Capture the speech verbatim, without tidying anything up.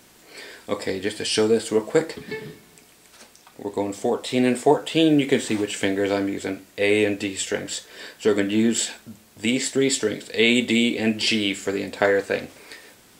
Okay, just to show this real quick, we're going fourteen and fourteen. You can see which fingers I'm using, A and D strings. So we're going to use these three strings, A, D, and G, for the entire thing.